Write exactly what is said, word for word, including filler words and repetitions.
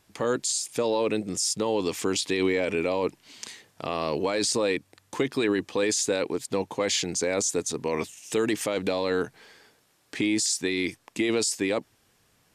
parts fell out in the snow the first day we had it out. Uh, Wiselight quickly replaced that with no questions asked. That's about a thirty-five dollar piece. They gave us the up